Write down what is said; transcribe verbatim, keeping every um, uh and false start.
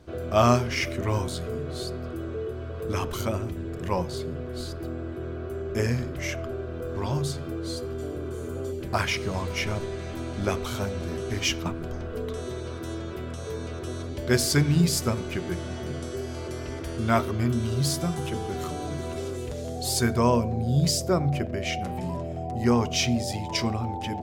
اشک رازی است، لبخند رازی است، عشق رازی است. اشک آن شب لبخند عشقم بود. قصه نیستم که بگویم، نغمه نیستم که بخوانم، صدا نیستم که بشنوی یا چیزی چنان که